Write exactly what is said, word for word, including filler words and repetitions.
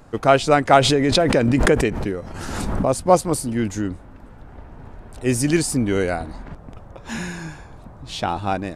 Karşıdan karşıya geçerken dikkat et diyor. Bas basmasın Gülcüğüm. Ezilirsin diyor yani. Şahane.